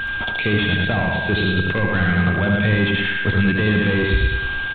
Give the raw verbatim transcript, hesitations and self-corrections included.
application itself. This is the programming on the web page within the database.